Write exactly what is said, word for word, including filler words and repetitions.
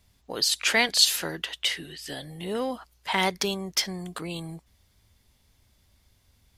was transferred to the new Paddington Green.